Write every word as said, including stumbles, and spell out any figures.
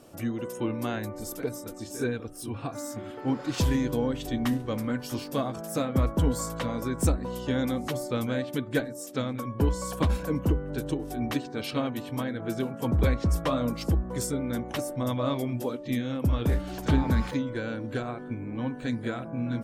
Beautiful Mind ist besser, sich selber zu hassen. Und ich lehre euch den Übermensch, so sprach Zarathustra. Seht Zeichen und Muster, wenn ich mit Geistern im Bus fahr. Im Club der Toten Dichter schreibe ich meine Version vom Brechtsball und spuck es in ein Prisma. Warum wollt ihr immer recht? Bin ein Krieger im Garten und kein Garten im